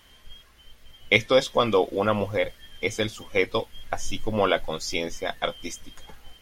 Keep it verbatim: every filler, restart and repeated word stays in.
Esto es cuando una mujer es el sujeto así como la conciencia artística.